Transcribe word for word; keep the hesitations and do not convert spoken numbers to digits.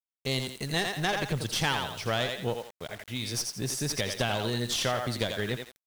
And and that, and that becomes a challenge, right? Well, geez, this, this, this guy's dialed in. It's sharp. He's got great info.